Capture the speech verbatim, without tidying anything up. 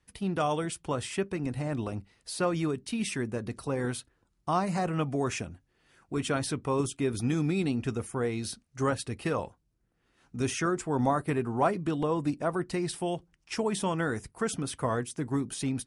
fifteen dollars plus shipping and handling, sell you a t-shirt that declares, "I had an abortion," which I suppose gives new meaning to the phrase, "dress to kill." The shirts were marketed right below the ever-tasteful Choice on Earth Christmas cards the group seems